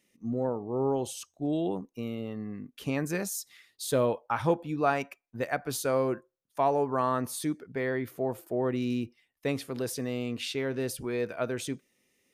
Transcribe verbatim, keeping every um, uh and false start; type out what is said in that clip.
more rural school in Kansas. So I hope you like the episode. Follow Ron, Soupberry four forty. Thanks for listening. Share this with other soup